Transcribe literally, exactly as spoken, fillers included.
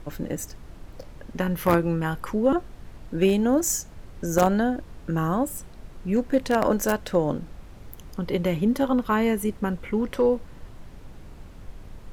offen ist. Dann folgen Merkur, Venus, Sonne, Mars, Jupiter und Saturn. Und in der hinteren Reihe sieht man Pluto,